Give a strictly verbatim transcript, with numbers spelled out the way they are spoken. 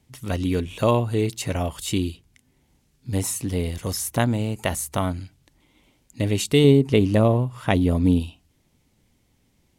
ولی الله چراغچی مثل رستم دستان. نوشته لیلا خیامی.